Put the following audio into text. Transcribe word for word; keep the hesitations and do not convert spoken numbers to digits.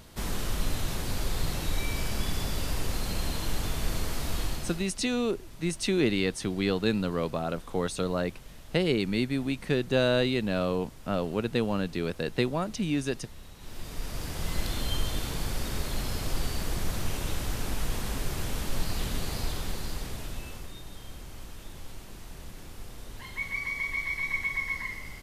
So these two these two idiots who wheeled in the robot, of course, are like, hey, maybe we could, uh, you know, uh, what did they want to do with it? They want to use it to...